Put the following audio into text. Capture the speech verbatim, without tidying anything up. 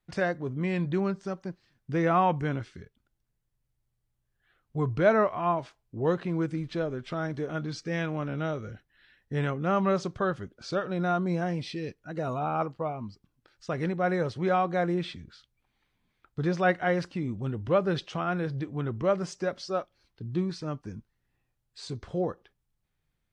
contact with men doing something, they all benefit. We're better off working with each other, trying to understand one another. You know, none of us are perfect. Certainly not me. I ain't shit. I got a lot of problems. It's like anybody else. We all got issues. But just like Ice Cube, when the brother is trying to do, when the brother steps up to do something, support.